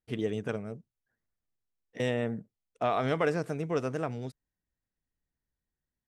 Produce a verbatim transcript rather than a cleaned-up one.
quería el internet. Eh, a, a mí me parece bastante importante la música.